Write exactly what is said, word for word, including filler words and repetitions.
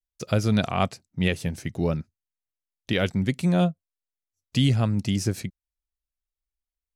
Also eine Art Märchenfiguren. Die alten Wikinger, die haben diese Figuren